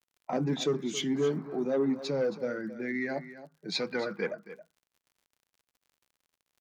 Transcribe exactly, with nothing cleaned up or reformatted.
Handik sortu ziren udabiltza eta gaindegia esate batera.